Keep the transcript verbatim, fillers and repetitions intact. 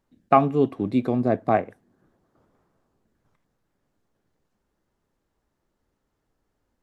当做土地公在拜。